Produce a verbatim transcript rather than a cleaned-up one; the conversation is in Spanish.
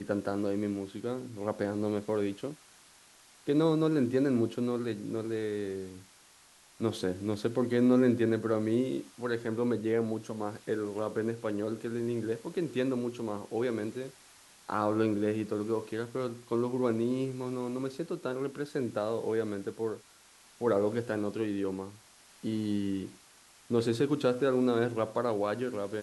cantando ahí mi música, rapeando mejor dicho, que no, no le entienden mucho, no le, no le, no sé, no sé por qué no le entienden, pero a mí, por ejemplo, me llega mucho más el rap en español que el en inglés, porque entiendo mucho más, obviamente, hablo inglés y todo lo que vos quieras, pero con los urbanismos no, no me siento tan representado, obviamente, por, por algo que está en otro idioma. Y no sé si escuchaste alguna vez rap paraguayo, rap